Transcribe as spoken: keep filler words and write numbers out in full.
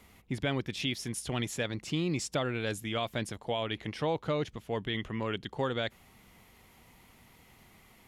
He's been with the Chiefs since twenty seventeen. He started as the offensive quality control coach before being promoted to quarterback.